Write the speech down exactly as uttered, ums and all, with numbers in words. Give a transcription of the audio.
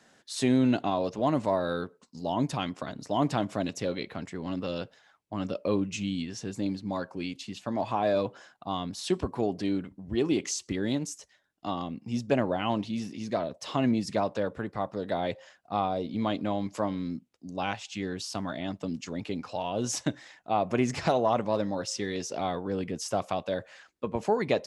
soon uh, with one of our longtime friends, longtime friend at Tailgate Country, one of the one of the O Gs. His name's Mark Leach. He's from Ohio. Um, super cool dude, really experienced. Um, he's been around. He's he's got a ton of music out there. Pretty popular guy. Uh, you might know him from last year's summer anthem, Drinking Claws. uh, but he's got a lot of other more serious, uh, really good stuff out there. But before we get